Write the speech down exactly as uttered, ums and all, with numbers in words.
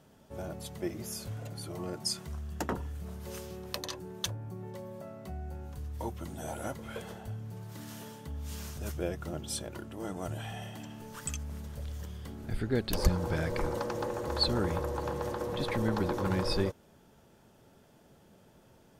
that space. So let's open that up. That back onto center. Do I want to? I forgot to zoom back out. Sorry. Just remember that when I say